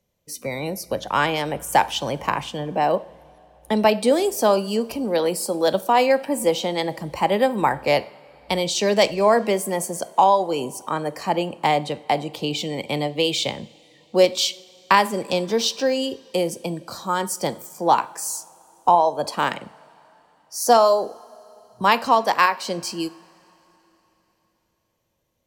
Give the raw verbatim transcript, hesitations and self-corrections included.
experience, which I am exceptionally passionate about. And by doing so, you can really solidify your position in a competitive market and ensure that your business is always on the cutting edge of education and innovation, which as an industry is in constant flux all the time. So my call to action to you